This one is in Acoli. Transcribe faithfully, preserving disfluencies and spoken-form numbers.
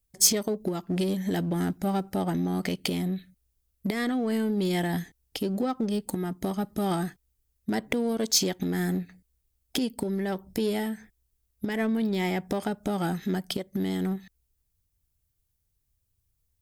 Cik ogwokgi labongo apoka apoka mo keken. Dano wengo myero kigwokgi i kom apoka apoka ma turo cik man. Ki i kom lok peya ma romo nyayo apoka apoka ma kit meno.